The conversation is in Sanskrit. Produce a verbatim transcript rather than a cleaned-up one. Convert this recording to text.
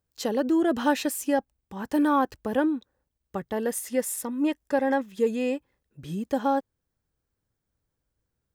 चलदूरभाषस्य पातनात् परं पटलस्य सम्यक्करणव्यये भीतः।